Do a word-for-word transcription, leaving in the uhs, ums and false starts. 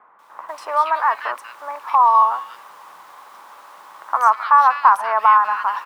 ฉันคิดว่ามันอาจจะไม่พอสำหรับค่ารักษาพยาบาลนะคะ